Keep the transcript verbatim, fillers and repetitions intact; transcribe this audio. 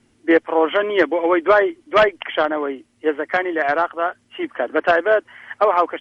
بێپڕۆژە نییە بۆ ئەوەی دوای دوای کشانەوەی هێزەکانی لە عێراقدا چی بکات بەتایبەت ئەو هاوکە